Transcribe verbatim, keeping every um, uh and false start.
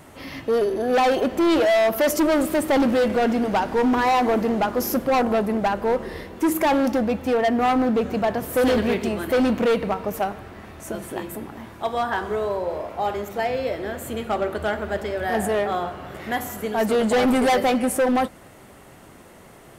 लाई यति festival जस्तै celebrate गरिदिनु भएको, माया गरिदिनु भएको, सपोर्ट गरिदिनु भएको, त्यस कारणले त्यो व्यक्ति एउटा नर्मल व्यक्तिबाट सेलिब्रिटी सेलिब्रेट भएको छ जस्तो लाग्छ मलाई। अब हाम्रो ऑडियन्सलाई हैन सिने खबरको तर्फबाट एउटा मेसेज दिनु। हजुर जयन्तीजी थ्यांक यू सो मच।